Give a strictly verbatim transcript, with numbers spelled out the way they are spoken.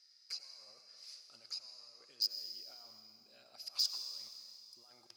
Claro, and a Claro is a, um, a fast-growing language